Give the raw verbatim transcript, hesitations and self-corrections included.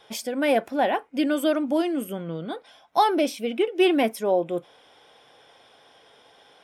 araştırma yapılarak dinozorun boyun uzunluğunun on beş virgül bir metre olduğu